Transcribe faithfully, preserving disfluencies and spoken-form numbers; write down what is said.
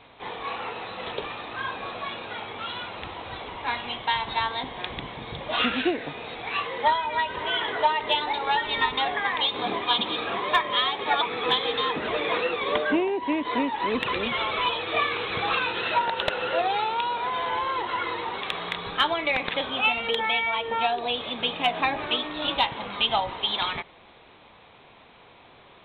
Charge me five dollars. Well, like we got down the road and I noticed her head was funny. Her eyes were all swelling up. I wonder if Sookie's going to be big like Jolie because her feet, she's got some big old feet on her.